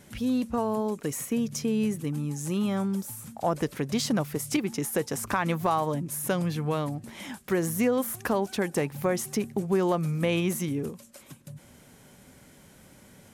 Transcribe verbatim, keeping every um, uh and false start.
people, the cities, the museums, or the traditional festivities such as Carnival and São João, Brazil's cultural diversity will amaze you.